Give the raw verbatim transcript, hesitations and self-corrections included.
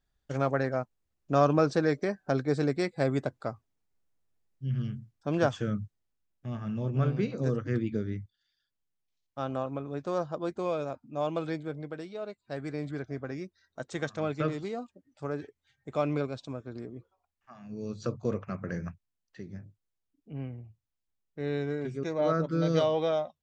रखना पड़ेगा। नॉर्मल से लेके, हल्के से लेके एक हैवी तक का। हम्म। समझा? अच्छा। हाँ हाँ, नॉर्मल भी हम्म और जैसे- हेवी का भी। हाँ नॉर्मल, वही तो वही तो नॉर्मल रेंज भी रखनी पड़ेगी और एक हैवी रेंज भी रखनी पड़ेगी, अच्छे हाँ कस्टमर के सब। लिए भी और थोड़े इकोनॉमिकल कस्टमर के लिए भी। हाँ वो सबको रखना पड़ेगा। ठीक है। हम्म फिर ठीक है, इसके उसके बाद बाद अपना क्या होगा?